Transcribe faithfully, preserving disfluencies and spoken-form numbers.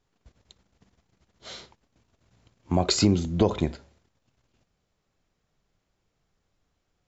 максим сдохнет